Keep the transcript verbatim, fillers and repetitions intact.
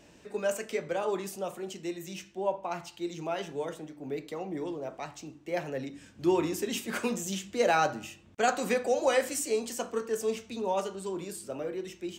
Começa a quebrar ouriço na frente deles e expor a parte que eles mais gostam de comer, que é o miolo, né? A parte interna ali do ouriço, eles ficam desesperados. Pra tu ver como é eficiente essa proteção espinhosa dos ouriços. A maioria dos peixes